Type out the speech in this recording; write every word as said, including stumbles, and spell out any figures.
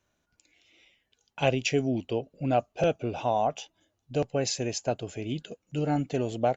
Ha ricevuto una Purple Heart dopo essere stato ferito durante lo sbarco